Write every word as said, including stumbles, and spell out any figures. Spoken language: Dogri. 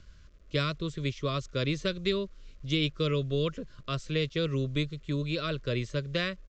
क्या तुस विश्वास करी सकदे ओ जे इक रोबोट असलै च रूबिक क्यूब गी हल करी सकदा ऐ?